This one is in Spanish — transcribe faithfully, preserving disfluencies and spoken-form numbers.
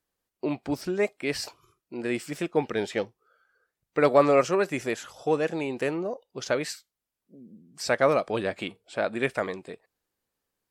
un puzzle que es de difícil comprensión. Pero cuando lo resuelves dices, joder, Nintendo, os habéis sacado la polla aquí. O sea, directamente.